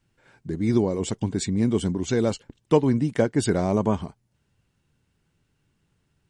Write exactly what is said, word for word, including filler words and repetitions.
Debido a los acontecimientos en Bruselas, todo indica que será a la baja.